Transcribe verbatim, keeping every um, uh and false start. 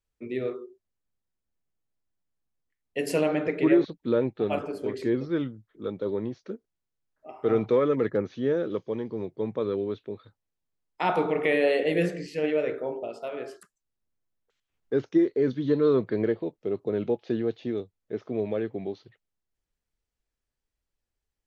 Entendido. Él solamente quería Curioso Plankton, parte de su porque éxito. es el, el antagonista, pero en Ajá. toda la mercancía lo ponen como compa de Bob Esponja. Ah, pues porque hay veces que sí se lo lleva de compa, ¿sabes? Es que es villano de Don Cangrejo, pero con el Bob se lleva chido. Es como Mario con Bowser.